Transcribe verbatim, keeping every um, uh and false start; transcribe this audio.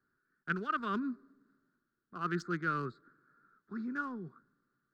And one of them obviously goes, well, you know,